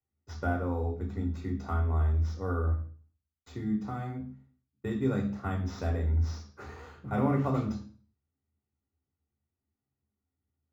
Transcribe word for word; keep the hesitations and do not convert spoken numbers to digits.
battle between two timelines or two time, they'd be like time settings. I don't want to call them.